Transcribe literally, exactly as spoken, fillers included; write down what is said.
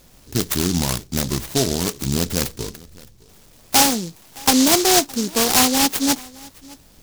Picture marked number four in your textbook. A. A number of people are watching a